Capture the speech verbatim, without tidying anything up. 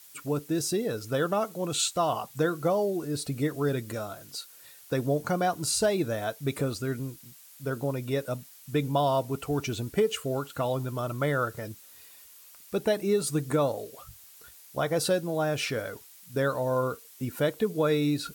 what this is. They're not going to stop. Their goal is to get rid of guns. They won't come out and say that because they're they're going to get a big mob with torches and pitchforks calling them un-American. But that is the goal. Like I said in the last show, there are effective ways